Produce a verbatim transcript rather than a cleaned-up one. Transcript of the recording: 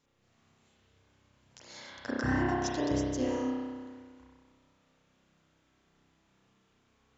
какая нам что то сделал